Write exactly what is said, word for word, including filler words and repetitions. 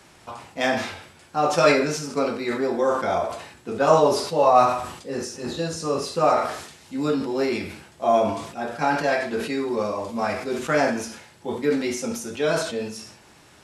And I'll tell you, this is going to be a real workout. The bellows claw is, is just so stuck, you wouldn't believe. Um, I've contacted a few of my good friends who have given me some suggestions.